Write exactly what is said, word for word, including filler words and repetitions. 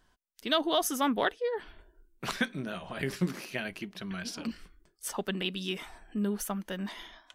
Do you know who else is on board here? No, I kind of keep to myself. I was hoping maybe you knew something.